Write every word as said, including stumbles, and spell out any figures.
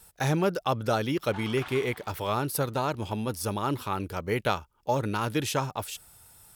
احمد ابدالی قبیلے کے ایک افغان سردار محمد زمان خان کا بیٹا اور نادر شاہ افشار